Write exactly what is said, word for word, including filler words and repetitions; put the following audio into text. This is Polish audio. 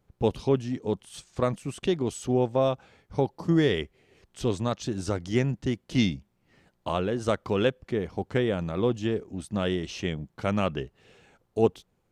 Pochodzi od francuskiego słowa hockey, co znaczy zagięty kij, ale za kolebkę hokeja na lodzie uznaje się Kanadę. Od